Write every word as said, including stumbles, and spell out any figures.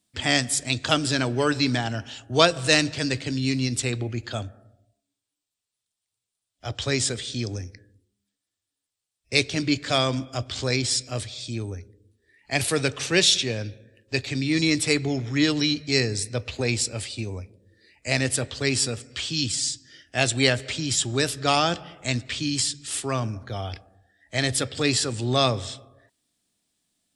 repents and comes in a worthy manner, what then can the communion table become? A place of healing. It can become a place of healing. And for the Christian, the communion table really is the place of healing. And it's a place of peace, as we have peace with God and peace from God. And it's a place of love.